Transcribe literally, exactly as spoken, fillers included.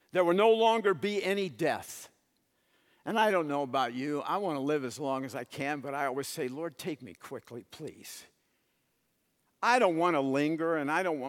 There will no longer be any death. And I don't know about you. I want to live as long as I can, but I always say, Lord, take me quickly, please. I don't want to linger, and I don't